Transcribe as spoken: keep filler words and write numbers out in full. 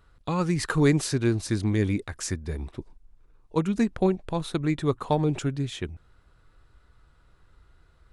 Are these coincidences merely accidental, or do they point possibly to a common tradition?